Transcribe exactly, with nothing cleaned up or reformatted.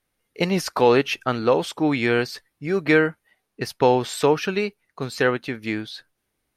In his college and law school years, Uyghur espoused socially conservative views.